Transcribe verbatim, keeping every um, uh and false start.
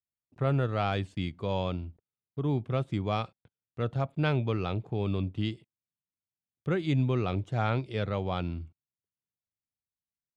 พระนารายณ์สี่กรรูปพระศิวะประทับนั่งบนหลังโคนนทิพระอินทร์บนหลังช้างเอราวัณ